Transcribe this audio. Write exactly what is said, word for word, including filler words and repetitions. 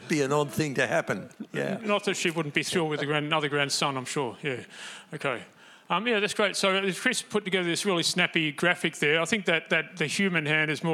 be an odd thing to happen. Yeah. Not that she wouldn't be thrilled with the grand, another grandson, I'm sure. Yeah. Okay. Um, yeah, that's great. So Chris put together this really snappy graphic there. I think that, that the human hand is more